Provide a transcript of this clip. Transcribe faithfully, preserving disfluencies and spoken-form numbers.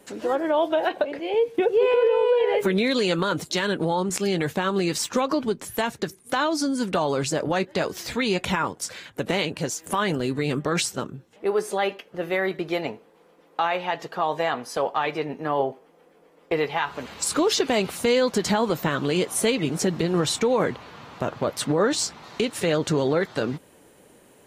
We got it all back. We did? Yay! For nearly a month, Janet Walmsley and her family have struggled with the theft of thousands of dollars that wiped out three accounts. The bank has finally reimbursed them. It was like the very beginning. I had to call them, so I didn't know it had happened. Scotiabank failed to tell the family its savings had been restored. But what's worse, it failed to alert them.